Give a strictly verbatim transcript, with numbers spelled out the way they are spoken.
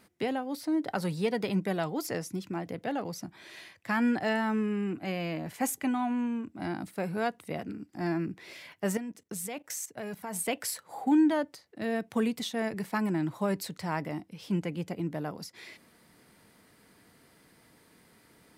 Belarussen, also jeder, der in Belarus ist, nicht mal der Belarusse, kann ähm, äh, festgenommen, äh, verhört werden. Ähm, es sind sechs, äh, fast sechshundert äh, politische Gefangene heutzutage hinter Gitter in Belarus.